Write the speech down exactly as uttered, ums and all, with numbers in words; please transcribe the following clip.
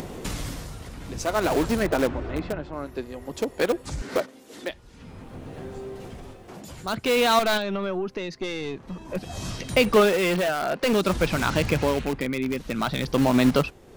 Le sacan la Ultimate a Lemon Nation, eso no lo he entendido mucho, pero bueno, bien. Más que ahora no me guste es que tengo, o sea, tengo otros personajes que juego porque me divierten más en estos momentos.